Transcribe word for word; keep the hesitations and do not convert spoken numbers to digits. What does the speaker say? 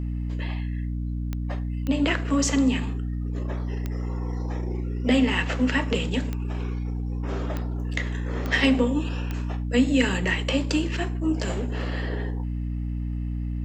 nên đắc vô sanh nhận. Đây là phương pháp đệ nhất. hai mươi bốn. Bấy giờ Đại Thế Chí Pháp Vương Tử